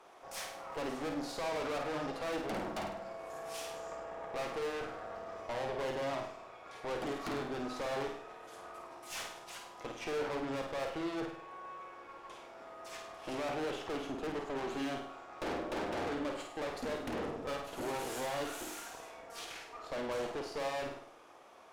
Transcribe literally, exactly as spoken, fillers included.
Got it good and solid right here on the table. Right there, all the way down. Where it hits here, good and solid. Got a chair holding up right here. And right here I screwed some two by fours in. Pretty much flex that up to where it's right. Same way with this side.